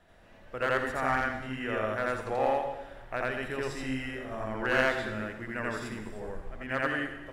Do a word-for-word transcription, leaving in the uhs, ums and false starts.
But every time he uh, has the ball, I think he'll see uh, a reaction like we've never seen before. I mean, every